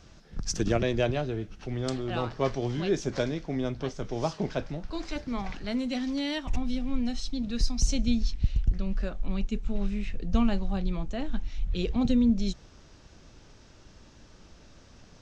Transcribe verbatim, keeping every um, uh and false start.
C'est-à-dire l'année dernière, il y avait combien d'emplois pourvus, ouais. Et cette année, combien de postes à pourvoir concrètement? Concrètement, l'année dernière, environ neuf mille deux cents C D I donc, euh, ont été pourvus dans l'agroalimentaire, et en deux mille dix-huit,